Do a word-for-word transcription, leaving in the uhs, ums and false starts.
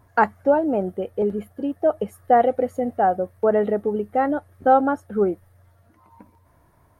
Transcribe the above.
Actualmente el distrito está representado por el Republicano Thomas Reed.